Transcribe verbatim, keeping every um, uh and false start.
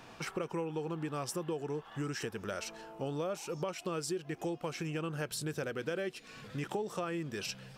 Baş prokurorluğunun binasına doğru yürüş ediblər. Onlar baş nazir Nikol Paşinyanın həbsini tələb edərək Nikol xaindir,